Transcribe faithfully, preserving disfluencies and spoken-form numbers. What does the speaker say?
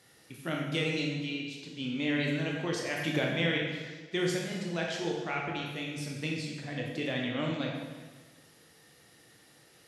from getting engaged to being married. And then, of course, after you got married, there were some intellectual property things, some things you kind of did on your own, like